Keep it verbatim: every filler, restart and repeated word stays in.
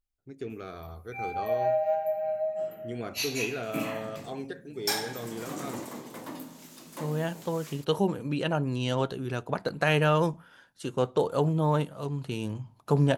Nói chung là cái thời đó, nhưng mà tôi nghĩ là ông chắc cũng bị ăn đòn gì lắm ha. Tôi á, tôi thì tôi không bị ăn đòn nhiều tại vì là có bắt tận tay đâu. Chỉ có tội ông thôi. Ông thì công nhận